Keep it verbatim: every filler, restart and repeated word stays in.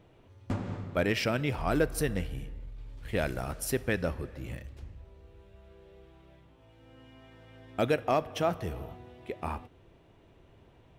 परेशानी हालत से नहीं, ख्यालात से पैदा होती है। अगर आप चाहते हो कि आप